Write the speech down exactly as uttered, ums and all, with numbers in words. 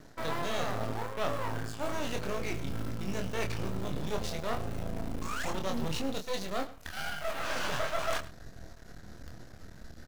때문에 그러니까 서로 이제 그런 게 있, 있는데 결국은 우혁 씨가 저보다 더 힘도 세지만